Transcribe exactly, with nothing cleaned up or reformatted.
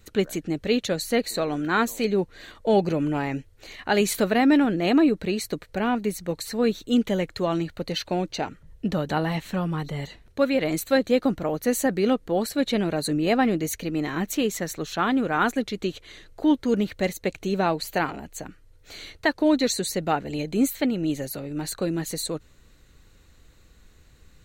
Eksplicitne priče o seksualnom nasilju ogromno je, ali istovremeno nemaju pristup pravdi zbog svojih intelektualnih poteškoća, dodala je Fromader. Povjerenstvo je tijekom procesa bilo posvećeno razumijevanju diskriminacije i saslušanju različitih kulturnih perspektiva Australaca. Također su se bavili jedinstvenim izazovima s kojima se suočavaju